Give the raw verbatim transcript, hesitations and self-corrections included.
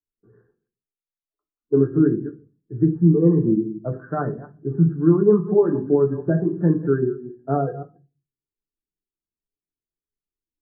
Number three, the humanity of Christ. This is really important for the second century uh,